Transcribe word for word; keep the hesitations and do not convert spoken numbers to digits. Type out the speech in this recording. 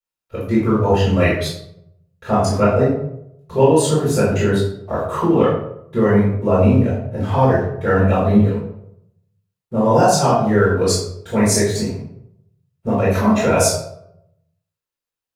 of deeper ocean layers. Consequently, global surface temperatures are cooler during La Niña and hotter during El Niño. Now, the last hot year was twenty sixteen. Now, by contrast,